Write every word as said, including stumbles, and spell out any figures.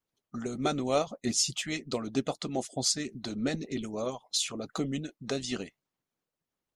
Le manoir est situé dans le département français de Maine-et-Loire, sur la commune d'Aviré.